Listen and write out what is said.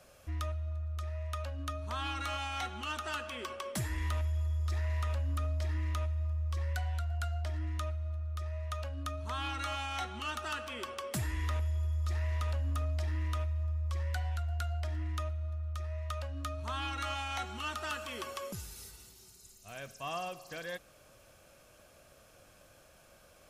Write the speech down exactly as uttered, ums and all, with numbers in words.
भारत माता की। भारत माता की। भारत माता की। आए पाक तेरे